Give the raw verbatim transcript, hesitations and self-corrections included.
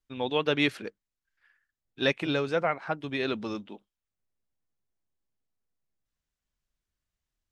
الموضوع ده بيفرق. لكن لو زاد عن حده بيقلب ضده.